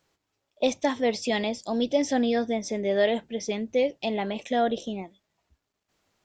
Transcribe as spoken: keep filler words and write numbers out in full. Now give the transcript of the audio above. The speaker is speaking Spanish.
Estas versiones omiten sonidos de encendedores presentes en la mezcla original.